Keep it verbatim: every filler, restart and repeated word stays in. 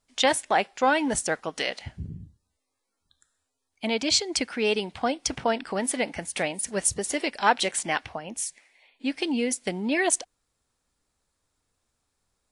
just like drawing the circle did. In addition to creating point-to-point coincident constraints with specific object snap points, you can use the nearest